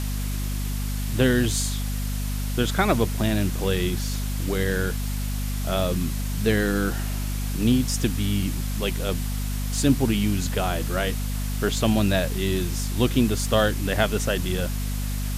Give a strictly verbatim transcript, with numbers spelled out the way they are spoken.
there's there's kind of a plan in place where um, there needs to be like a simple to use guide, right? For someone that is looking to start, they have this idea,